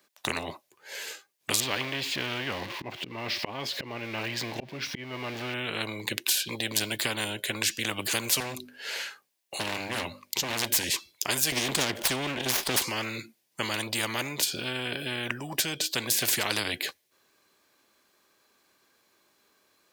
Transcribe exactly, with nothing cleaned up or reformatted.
Genau. Das ist eigentlich, äh, ja, macht immer Spaß, kann man in 'ner Riesengruppe spielen, wenn man will. Ähm, gibt in dem Sinne keine keine Spielerbegrenzung. Und ja, schon mal witzig. Einzige Interaktion ist, dass man, wenn man 'n Diamant äh, äh, lootet, dann ist der für alle weg.